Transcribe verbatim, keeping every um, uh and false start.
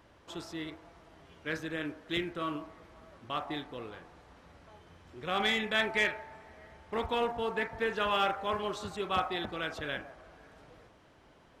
কর্মসূচি president Clinton বাতিল করলেন। গ্রামীণ ব্যাংকের প্রকল্প দেখতে যাওয়ার কর্মসূচি বাতিল করেছিলেন।